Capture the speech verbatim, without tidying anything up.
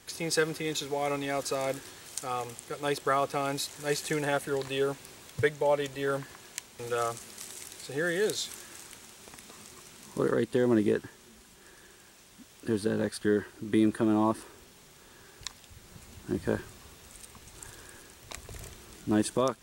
sixteen, seventeen inches wide on the outside. Um, got nice brow tines, nice two and a half year old deer, big bodied deer. And uh, so here he is. Hold it right there. I'm going to get, there's that extra beam coming off. Okay. Nice buck.